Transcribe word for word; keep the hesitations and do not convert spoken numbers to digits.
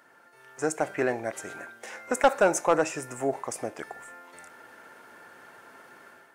Zestaw pielęgnacyjny. Zestaw ten składa się z dwóch kosmetyków.